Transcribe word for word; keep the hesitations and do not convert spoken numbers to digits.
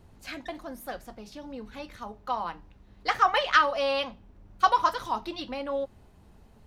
ฉันเป็นคนเสิร์ฟสเปเชียลมิลให้เขาก่อนและเขาไม่เอาเองเขาบอกเขาจะขอกินอีกเมนู